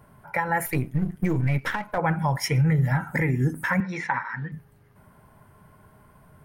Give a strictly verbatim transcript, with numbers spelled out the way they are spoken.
กาฬสินธุ์อยู่ในภาคตะวันออกเฉียงเหนือหรือภาคอีสาน